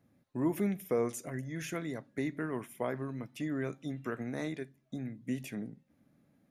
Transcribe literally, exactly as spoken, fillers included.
Roofing felts are usually a paper or fiber material impregnated in bitumen.